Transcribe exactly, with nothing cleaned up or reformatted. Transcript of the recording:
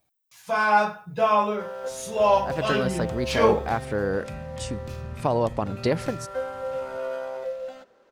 Five dollar slaw. I've had journalists like reach out after to follow up on a different